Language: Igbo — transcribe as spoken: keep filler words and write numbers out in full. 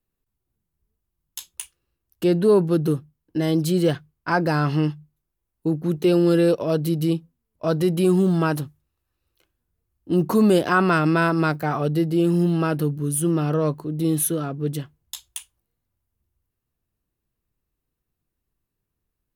Kedu obodo Naịjirịa a ga-ahụ okwute nwere ọdịdị ọdịdị ihu mmadụ? Nkume a ma ama maka ọdịdị ihu mmadụ bụ Zuma Rock dị nso Abuja.